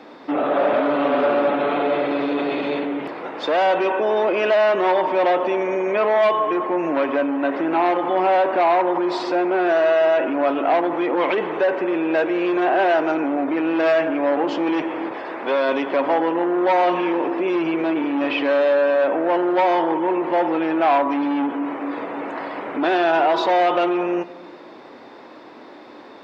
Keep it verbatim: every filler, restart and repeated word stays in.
سابقوا إلى مغفرة من ربكم وجنة عرضها كعرض السماء والأرض أعدت للذين آمنوا بالله ورسله ذلك فضل الله يؤتيه من يشاء والله ذو الفضل العظيم. ما أصاب من